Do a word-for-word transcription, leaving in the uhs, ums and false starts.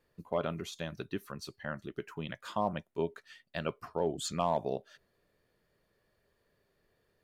quite understand the difference apparently between a comic book and a prose novel.